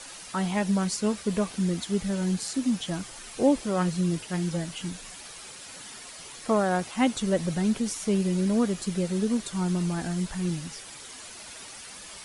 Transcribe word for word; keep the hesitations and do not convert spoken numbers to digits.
I have myself the documents with her own signature authorizing the transaction. For I've had to let the bankers see them in order to get a little time on my own payments.